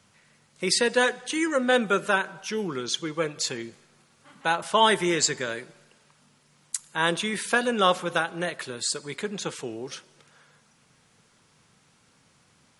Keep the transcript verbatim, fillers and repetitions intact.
He said, uh, do you remember that jeweller's we went to about five years ago? And you fell in love with that necklace that we couldn't afford.